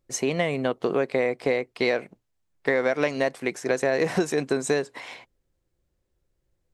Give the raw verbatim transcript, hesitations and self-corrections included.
cine y no tuve que, que, que, que verla en Netflix, gracias a Dios. Entonces,